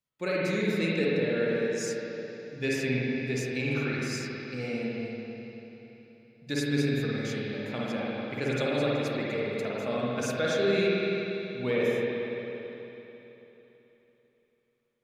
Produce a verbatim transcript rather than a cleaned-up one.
But I do think that there is this in, this increase in this misinformation that comes out because it's almost like this big game of telephone, especially with